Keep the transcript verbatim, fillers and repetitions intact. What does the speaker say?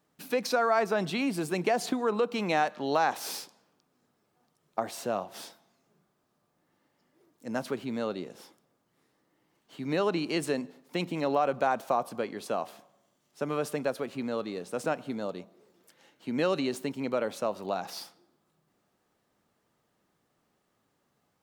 fix our eyes on Jesus, then guess who we're looking at less? Ourselves. And that's what humility is. Humility isn't thinking a lot of bad thoughts about yourself. Some of us think that's what humility is. That's not humility. Humility is thinking about ourselves less.